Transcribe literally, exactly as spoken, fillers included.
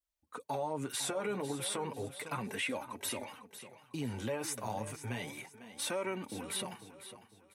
Av Sören Olsson och Anders Jakobsson. Inläst av mig, Sören Olsson.